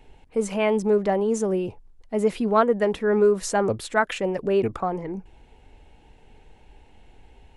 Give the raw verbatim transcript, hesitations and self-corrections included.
His hands moved uneasily, as if he wanted them to remove some obstruction that weighed upon him.